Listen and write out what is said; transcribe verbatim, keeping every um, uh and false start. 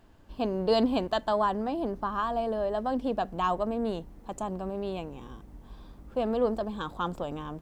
เห็นเดือนเห็นแต่ตะวันไม่เห็นฟ้าอะไรเลยแล้วบางทีแบบดาวก็ไม่มีพระจันทร์ก็ไม่มีอย่างเงี้ยคือยังไม่รู้จะไปหาความสวยงาม